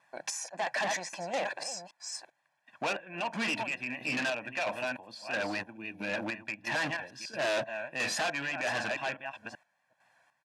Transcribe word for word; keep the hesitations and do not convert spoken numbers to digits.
that countries can use? Well, not really to get in, in and out of the Gulf, and of course, uh, with with uh, with big tankers. Uh, uh, Saudi Arabia has a pipe